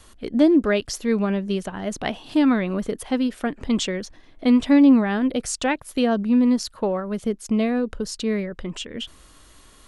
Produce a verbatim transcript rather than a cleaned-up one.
It then breaks through one of these eyes by hammering with its heavy front pincers, and turning round, extracts the albuminous core with its narrow posterior pincers.